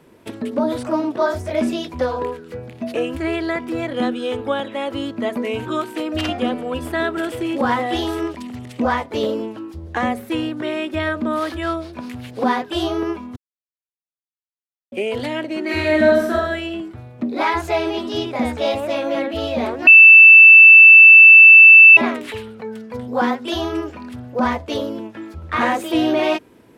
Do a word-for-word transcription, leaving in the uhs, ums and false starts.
Busco un postrecito. Entre la tierra bien guardaditas tengo semilla muy sabrosita. Guatín, guatín. Así me llamo yo. Guatín. El jardinero soy. Las semillitas que se me olvidan. Guatín, guatín. Así me